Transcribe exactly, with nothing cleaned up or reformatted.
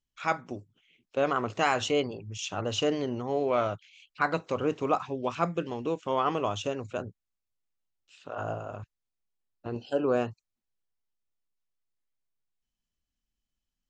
حبه. فاهم؟ عملتها عشاني، مش علشان ان هو حاجة اضطريته، لا هو حب الموضوع فهو عمله عشانه فعلا. فكان حلو يعني.